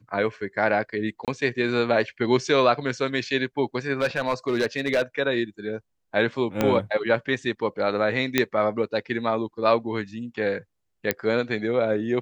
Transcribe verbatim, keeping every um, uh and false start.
Aí eu falei, caraca, ele com certeza vai, tipo, pegou o celular, começou a mexer, ele, pô, com certeza vai chamar os coroas, eu já tinha ligado que era ele, tá ligado? Aí ele falou, pô, é. aí eu já pensei, pô, a pelada vai render, pá, vai brotar aquele maluco lá, o gordinho, que é, que é cana, entendeu? Aí eu